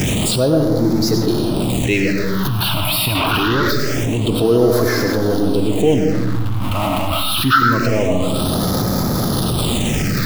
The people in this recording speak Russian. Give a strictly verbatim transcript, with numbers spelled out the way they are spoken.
С вами Сергей. Привет. Всем привет. Ну, до плей-оффа еще довольно далеко, но пишем на травму.